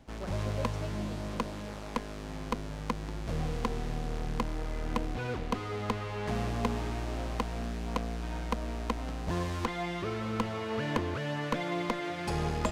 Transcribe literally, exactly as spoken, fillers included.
What should they take me to?